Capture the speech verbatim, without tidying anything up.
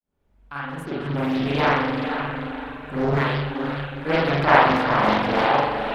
อ่านหนังสือพิมพ์วันนี้หรือยังรู้ไหมเรื่องจะกลายเป็นข่าวแล้ว